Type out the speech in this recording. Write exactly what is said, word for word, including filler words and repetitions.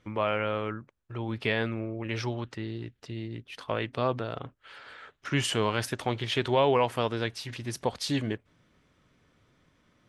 Bah, le, le week-end ou les jours où t'es, t'es, tu travailles pas, bah, plus euh, rester tranquille chez toi ou alors faire des activités sportives, mais